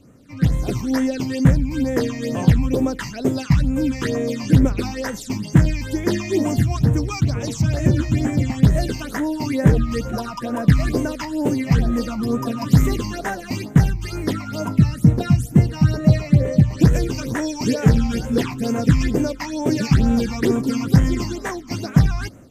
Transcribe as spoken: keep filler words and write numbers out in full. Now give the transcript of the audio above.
اخويا اللي مني عمره ما تخلى عني، معايا في شدتي وفي وقت وجعي شايلني. انت اخويا اللي طلعت انا بابن ابويا، اللي بموت انا في سكه بلاقيك جنبي وبكاسي بسند عليك. انت اخويا اللي طلعت انا بابن ابويا، اللي بموت انا في